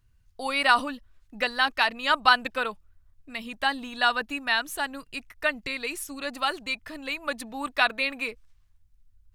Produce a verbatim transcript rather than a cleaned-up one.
ਓਏ ਰਾਹੁਲ! ਗੱਲਾਂ ਕਰਨੀਆਂ ਬੰਦ ਕਰੋ, ਨਹੀਂ ਤਾਂ ਲੀਲਾਵਤੀ ਮੈਮ ਸਾਨੂੰ ਇੱਕ ਘੰਟੇ ਲਈ ਸੂਰਜ ਵੱਲ ਦੇਖਣ ਲਈ ਮਜਬੂਰ ਕਰ ਦੇਣਗੇ।